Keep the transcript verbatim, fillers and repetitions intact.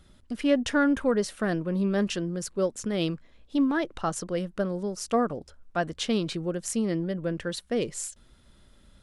If he had turned toward his friend when he mentioned Miss Gwilt's name, he might possibly have been a little startled by the change he would have seen in Midwinter's face.